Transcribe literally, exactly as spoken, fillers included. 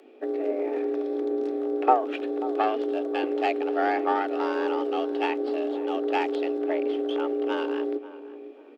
Post. Post has been taking a very hard line on no taxes, no tax increase for some time.